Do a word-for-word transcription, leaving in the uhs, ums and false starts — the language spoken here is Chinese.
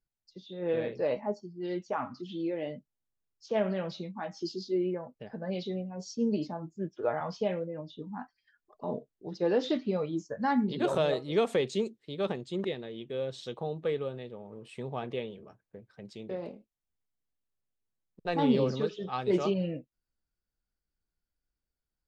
就是对他其实讲就是一个人陷入那种循环，其实是一种可能也是因为他心理上自责，然后陷入那种循环。哦，我觉得是挺有意思的。那你一个很一个非经一个很经典的一个时空悖论那种循环电影吧，对，很经典。对。那你有什么啊？最近